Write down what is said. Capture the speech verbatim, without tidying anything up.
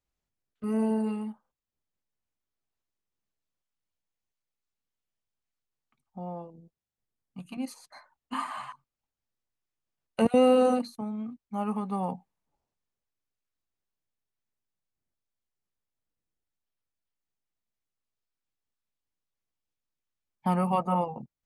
えー、おー、イギリス。えー、そん、なるほど。なるほど。